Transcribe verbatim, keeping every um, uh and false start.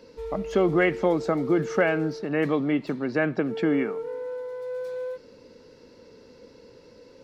I'm so grateful some good friends enabled me to present them to you.